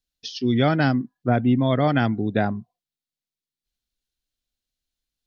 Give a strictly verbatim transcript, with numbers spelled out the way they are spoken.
دستشویانم و بیمارانم بودم.